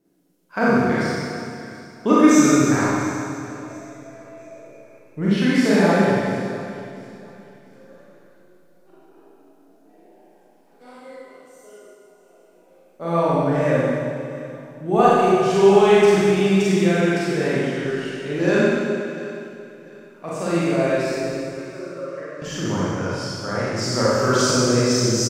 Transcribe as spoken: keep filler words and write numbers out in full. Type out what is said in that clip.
Hi, Lucas. Lucas, this is Alex. Make sure you say hi, James. Oh, man. What a joy to be together today, church. Amen? I'll tell you guys, it's like this, right? This is our first Sunday since